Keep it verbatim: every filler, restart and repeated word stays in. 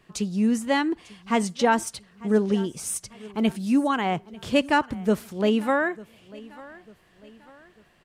to use them has just released. And if you want to kick up the flavor,